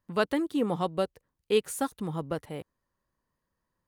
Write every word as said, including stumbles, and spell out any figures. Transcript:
وطن کی محبت ایک سخت محبت ہے۔